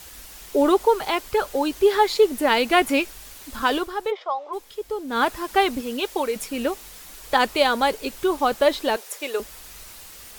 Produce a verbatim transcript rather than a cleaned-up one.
ওরকম একটা ঐতিহাসিক জায়গা যে ভালোভাবে সংরক্ষিত না থাকায় ভেঙে পড়েছিল, তাতে আমার একটু হতাশ লাগছিল।